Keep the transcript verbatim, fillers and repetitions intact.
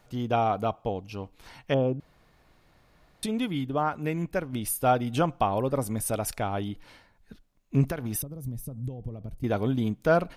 da, da appoggio. Eh, si individua nell'intervista di Giampaolo trasmessa da Sky, intervista trasmessa dopo la partita con l'Inter,